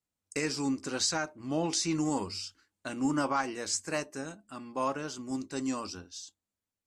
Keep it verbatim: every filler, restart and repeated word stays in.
És un traçat molt sinuós, en una vall estreta amb vores muntanyoses.